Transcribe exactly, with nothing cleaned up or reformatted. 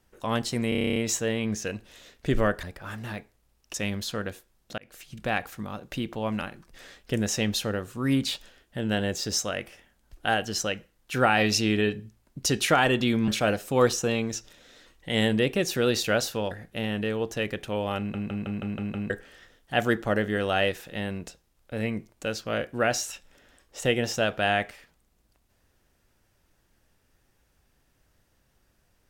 launching these things, and people are like, oh, I'm not same sort of like feedback from other people. I'm not getting the same sort of reach. And then it's just like, that just like drives you to, to try to do, try to force things. And it gets really stressful, and it will take a toll on every part of your life. And I think that's why rest is taking a step back.